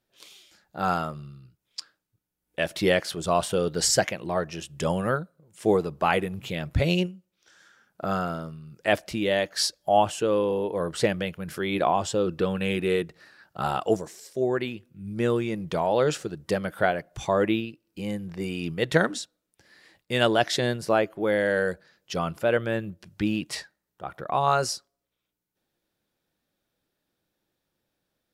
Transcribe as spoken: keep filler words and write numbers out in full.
Um, F T X was also the second largest donor for the Biden campaign. Um, F T X also, or Sam Bankman-Fried also donated uh, over forty million dollars for the Democratic Party in the midterms. In elections like where John Fetterman beat Doctor Oz.